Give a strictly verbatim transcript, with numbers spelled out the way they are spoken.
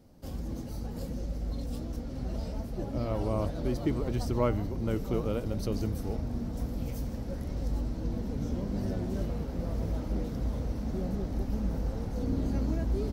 Oh wow, these people are just arriving, got no clue what they're letting themselves in for.